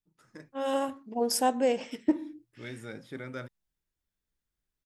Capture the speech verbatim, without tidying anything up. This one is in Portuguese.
Ah, bom saber. Pois é, tirando a